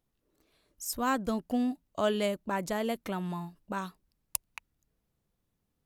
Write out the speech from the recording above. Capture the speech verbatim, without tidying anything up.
Swa donkun ɔlɛ kpaja lɛ klamɔ kpa.